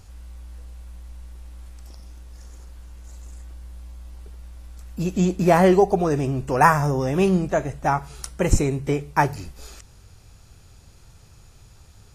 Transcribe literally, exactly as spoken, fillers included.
Y, y, y algo como de mentolado, de menta que está presente allí.